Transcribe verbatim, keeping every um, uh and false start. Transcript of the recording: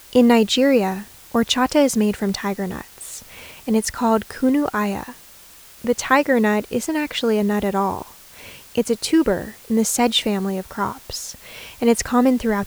In Nigeria, horchata is made from tiger nuts, and it's called kunu aya. The tiger nut isn't actually a nut at all. It's a tuber in the sedge family of crops, and it's common throughout